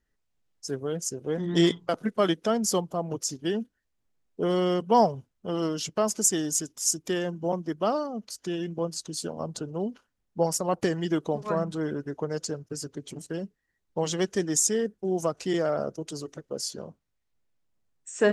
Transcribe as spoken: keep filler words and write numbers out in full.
C'est vrai, c'est vrai. Et Mm. la plupart du temps, ils ne sont pas motivés. Euh, bon, euh, je pense que c'est, c'est- c'était un bon débat, c'était une bonne discussion entre nous. Bon, ça m'a permis de Ouais. comprendre, de connaître un peu ce que tu fais. Bon, je vais te laisser pour vaquer à d'autres occupations. Ça